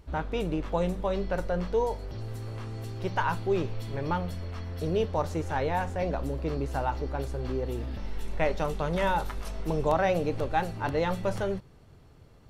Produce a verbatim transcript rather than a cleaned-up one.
Tapi di poin-poin tertentu kita akui memang ini porsi saya, saya nggak mungkin bisa lakukan sendiri. Kayak contohnya menggoreng gitu kan, ada yang pesen